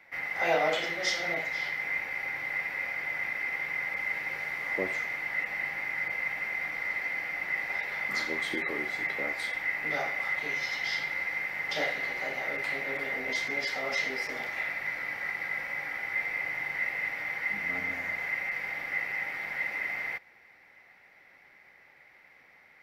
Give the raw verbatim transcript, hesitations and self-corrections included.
А я хочу тебе жениться. Хочу. Zbog svih ovih situacija. Da, ti ćeš. Čekajte taj devojke, da ništa, ništa loše nisam rekla. Ma ne.